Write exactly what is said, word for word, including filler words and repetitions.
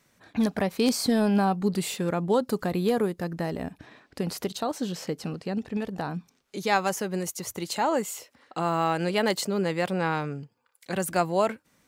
на профессию, на будущую работу, карьеру и так далее. Кто-нибудь встречался же с этим? Вот я, например, да. Я в особенности встречалась, но я начну, наверное, разговор